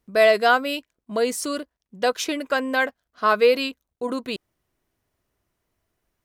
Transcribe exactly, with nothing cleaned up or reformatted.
बेळगांवी, मैसूर, दक्षीण कन्नड, हावेरी, उडुपी